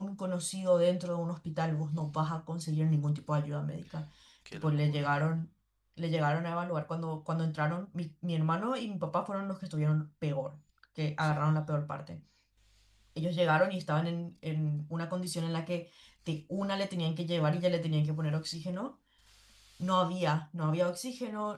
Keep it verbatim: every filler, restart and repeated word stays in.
un conocido dentro de un hospital, vos no vas a conseguir ningún tipo de ayuda médica. Qué Tipo, le locura. llegaron, le llegaron a evaluar cuando, cuando entraron, mi, mi hermano y mi papá fueron los que estuvieron peor, que Sí. agarraron la peor parte. Ellos llegaron y estaban en, en una condición en la que de una le tenían que llevar y ya le tenían que poner oxígeno. No había, no había oxígeno,